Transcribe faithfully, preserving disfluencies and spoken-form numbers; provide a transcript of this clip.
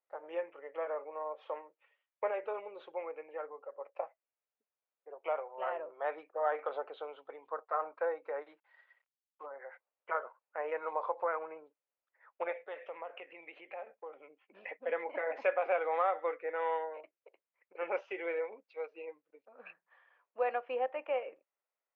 también, porque claro, algunos son... Bueno, y todo el mundo supongo que tendría algo que aportar. Pero claro, claro. Hay médicos, hay cosas que son súper importantes y que ahí, pues claro, ahí a lo mejor pues un, un experto en marketing digital, pues esperemos que sepa hacer algo más porque no, no nos sirve de mucho siempre, ¿sabes? Bueno, fíjate que